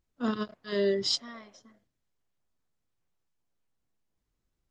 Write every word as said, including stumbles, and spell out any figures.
เออเออใช่ใช่